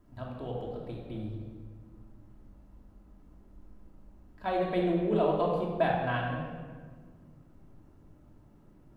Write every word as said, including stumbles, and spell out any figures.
ทำตัวปกติดีใครจะไปรู้เราว่าเขาคิดแบบนั้น